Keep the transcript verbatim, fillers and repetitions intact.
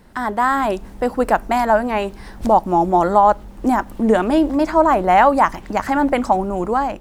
อ่าได้ไปคุยกับแม่แล้วยังไงบอกหมอหมอรอเนี่ยเหลือไม่ไม่เท่าไหร่แล้วอยากอยากให้มันเป็นของหนูด้วย